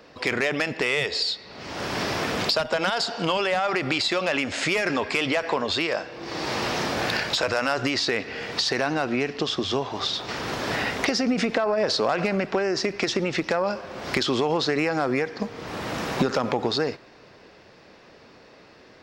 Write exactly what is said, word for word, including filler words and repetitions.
que realmente es. Satanás no le abre visión al infierno que él ya conocía. Satanás dice, serán abiertos sus ojos. ¿Qué significaba eso? ¿Alguien me puede decir qué significaba que sus ojos serían abiertos? Yo tampoco sé.